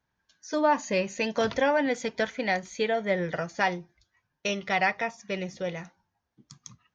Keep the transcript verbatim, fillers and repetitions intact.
Su base se encontraba en el sector financiero de El Rosal, en Caracas, Venezuela.